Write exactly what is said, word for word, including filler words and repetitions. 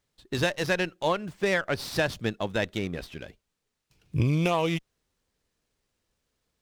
Is that is that an unfair assessment of that game yesterday? No. You-